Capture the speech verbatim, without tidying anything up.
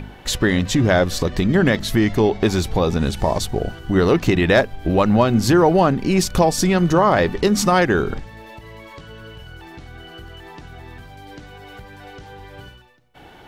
experience you have selecting your next vehicle is as pleasant as possible. We are located at one one zero one East Coliseum Drive in Snyder.